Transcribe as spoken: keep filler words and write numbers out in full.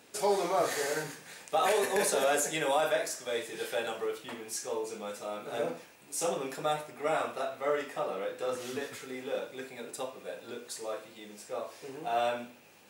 Hold them up, Aaron. But also, as you know, I've excavated a fair number of human skulls in my time, and uh-huh. some of them come out of the ground that very colour. It does literally look, looking at the top of it, looks like a human skull. Mm-hmm. um,